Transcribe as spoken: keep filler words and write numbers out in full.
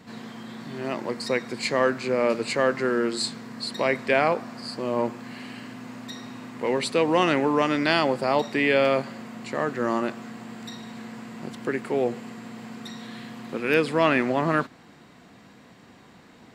Yeah, it looks like the charge, uh, the charger is spiked out. So, but we're still running. We're running now without the uh, charger on it. That's pretty cool. But it is running one hundred percent.